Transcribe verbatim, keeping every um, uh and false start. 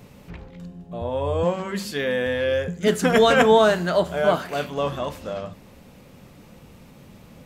Oh shit. It's one one. Oh fuck. I have low health though.